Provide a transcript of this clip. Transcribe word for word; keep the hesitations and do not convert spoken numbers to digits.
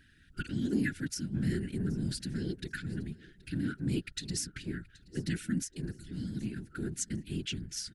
But all the efforts of men in the most developed economy cannot make to disappear the difference in the quality of goods and agents.